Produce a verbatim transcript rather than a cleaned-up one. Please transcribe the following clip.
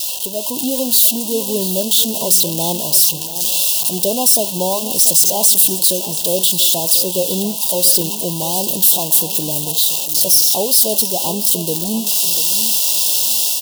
Evakuierungsflüge holen Menschen aus dem Nahen Osten. Am Donnerstagmorgen ist das erste Flugzeug mit deutschen StaatsbürgerInnen aus dem Oman in Frankfurt gelandet. Das Auswärtige Amt in Berlin